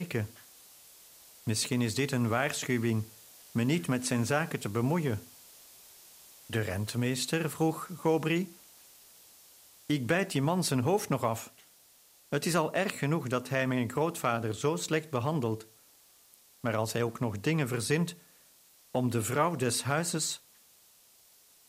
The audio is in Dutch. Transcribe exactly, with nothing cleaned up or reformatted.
spreken. Misschien is dit een waarschuwing me niet met zijn zaken te bemoeien. De rentmeester, vroeg Gobri. Ik bijt die man zijn hoofd nog af. Het is al erg genoeg dat hij mijn grootvader zo slecht behandelt. Maar als hij ook nog dingen verzint om de vrouw des huizes...